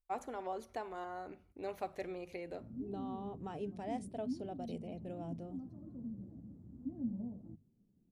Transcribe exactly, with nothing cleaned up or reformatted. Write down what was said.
provato una volta, ma non fa per me, credo. No, ma in palestra o sulla parete hai provato?